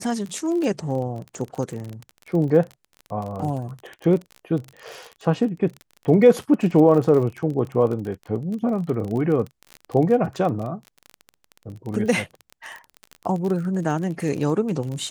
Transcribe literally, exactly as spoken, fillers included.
사실 추운 게 더 좋거든. 추운 게? 아, 어. 저, 저, 사실 이렇게 동계 스포츠 좋아하는 사람은 추운 거 좋아하던데 대부분 사람들은 오히려 동계 낫지 않나? 모르겠다. 근데 어 모르겠어. 근데 나는 그 여름이 너무